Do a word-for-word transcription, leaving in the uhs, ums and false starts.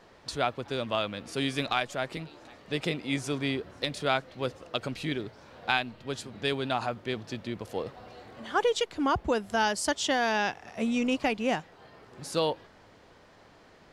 interact with the environment. So using eye tracking, they can easily interact with a computer, and which they would not have been able to do before. And how did you come up with uh, such a, a unique idea? So